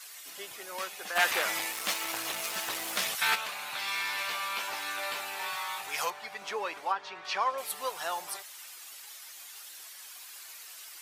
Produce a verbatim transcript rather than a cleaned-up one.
Teaching the horse to back up. We hope you've enjoyed watching Charles Wilhelm's